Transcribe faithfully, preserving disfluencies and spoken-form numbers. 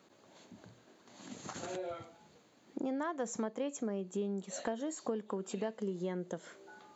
не надо смотреть мои деньги скажи сколько у тебя клиентов